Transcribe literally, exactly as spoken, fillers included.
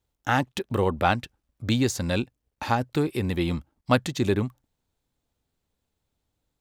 act broadband, BSNL, Hathway എന്നിവയും മറ്റുചിലരും